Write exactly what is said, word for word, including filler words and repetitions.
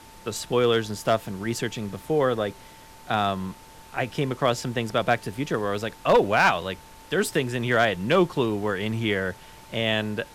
the spoilers and stuff and researching before, like, um, I came across some things about Back to the Future where I was like, oh, wow, like, there's things in here I had no clue were in here. And